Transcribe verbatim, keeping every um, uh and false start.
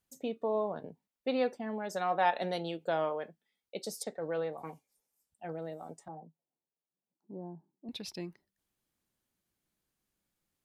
people and video cameras and all that. And then you go, and it just took a really long, a really long time. Yeah. Interesting.